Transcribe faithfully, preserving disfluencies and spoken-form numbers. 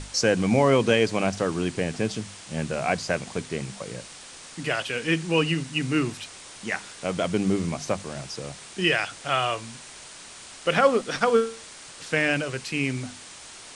said Memorial Day is when I started really paying attention, and uh, I just haven't clicked in quite yet. Gotcha. It, well, you you moved. Yeah, I've, I've been moving my stuff around, so. Yeah, um, but how how is a fan of a team